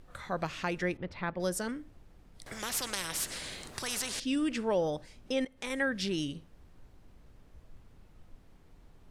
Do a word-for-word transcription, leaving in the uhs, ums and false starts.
carbohydrate metabolism. Muscle mass plays a huge role in energy.